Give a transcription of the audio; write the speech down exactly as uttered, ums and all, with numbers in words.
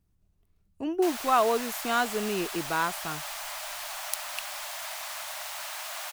Mbuku a wɔresua adze no yɛ ebaasa.